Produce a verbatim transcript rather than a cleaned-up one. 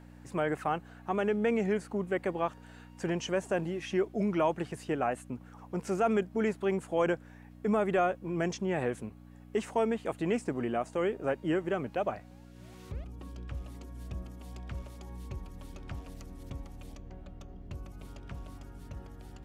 ist mal gefahren, haben eine Menge Hilfsgut weggebracht zu den Schwestern, die schier Unglaubliches hier leisten. Und zusammen mit Bullis bringen Freude immer wieder Menschen hier helfen. Ich freue mich auf die nächste Bully Love Story. Seid ihr wieder mit dabei?